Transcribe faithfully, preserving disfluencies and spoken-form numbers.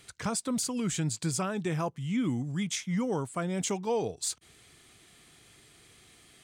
custom solutions designed to help you reach your financial goals.